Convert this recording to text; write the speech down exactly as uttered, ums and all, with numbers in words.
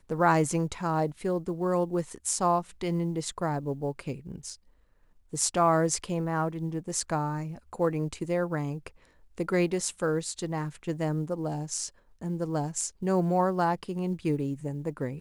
The rising tide filled the world with its soft and indescribable cadence. The stars came out into the sky, according to their rank, the greatest first, and after them the less, and the less, no more lacking in beauty than the great.